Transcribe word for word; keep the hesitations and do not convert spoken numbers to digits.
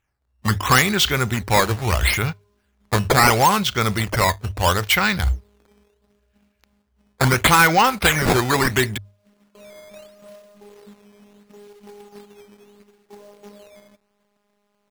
Ukraine is going to be part of Russia, and Taiwan's going to be part of China. And the Taiwan thing is a really big deal.